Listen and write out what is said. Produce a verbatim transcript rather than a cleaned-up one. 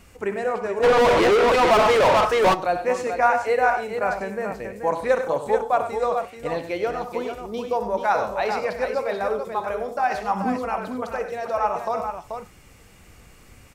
Primeros de grupo y el último partido, partido contra el C S K era intrascendente. Por cierto, fue un partido en el que yo no fui ni convocado. Ahí sí que es cierto que en la última pregunta es una muy buena respuesta y tiene toda la razón.